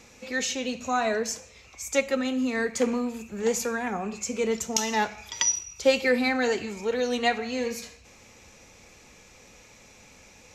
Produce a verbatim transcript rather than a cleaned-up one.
Take your shitty pliers, stick them in here to move this around to get it to line up. Take your hammer that you've literally never used,